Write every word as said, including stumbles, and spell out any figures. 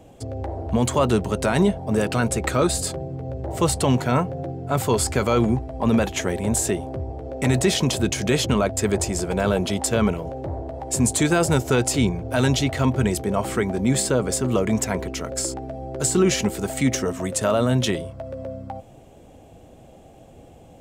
Montois de Bretagne on the Atlantic coast, Fos Tonkin and Fos Cavaou on the Mediterranean Sea. In addition to the traditional activities of an L N G terminal, since two thousand thirteen, L N G Company has been offering the new service of loading tanker trucks, a solution for the future of retail L N G.